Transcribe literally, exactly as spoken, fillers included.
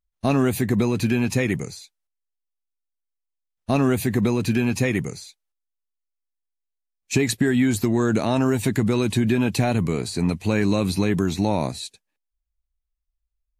Honorificabilitudinitatibus. Honorificabilitudinitatibus. Shakespeare used the word honorificabilitudinitatibus in the play Love's Labour's Lost.